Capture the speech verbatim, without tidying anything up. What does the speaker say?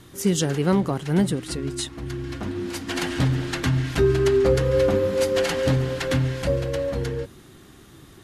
Želi vam Gordana Đurđević.